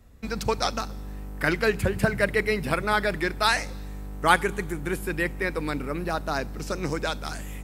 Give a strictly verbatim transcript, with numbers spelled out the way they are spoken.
होता था। कल कल छल छल करके कहीं झरना अगर गिरता है, प्राकृतिक दृश्य देखते हैं तो मन रम जाता है, प्रसन्न हो जाता है।